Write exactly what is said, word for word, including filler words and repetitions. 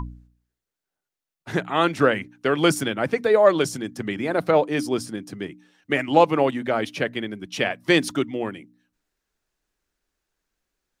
Andre, they're listening. I think they are listening to me. The N F L is listening to me. Man, loving all you guys checking in in the chat. Vince, good morning.